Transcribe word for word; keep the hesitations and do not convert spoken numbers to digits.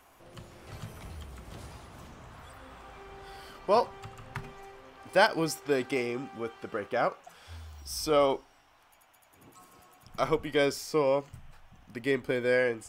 Well, that was the game with the breakout. So, I hope you guys saw the gameplay there and